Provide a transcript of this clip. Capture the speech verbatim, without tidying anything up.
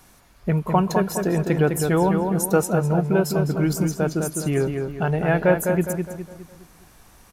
Im Kontext der Integration ist das ein nobles und begrüßenswertes Ziel, eine ehrgeizige